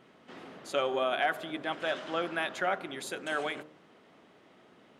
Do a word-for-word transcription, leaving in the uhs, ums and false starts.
So uh, after you dump that load in that truck and you're sitting there waiting